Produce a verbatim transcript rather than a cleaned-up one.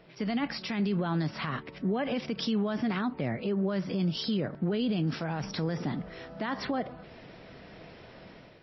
So the next trendy wellness hack. What if the key wasn't out there? It was in here, waiting for us to listen. That's what